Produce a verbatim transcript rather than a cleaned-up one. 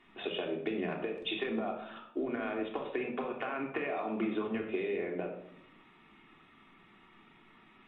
sociali impegnate. Ci sembra una risposta importante a un bisogno che è andato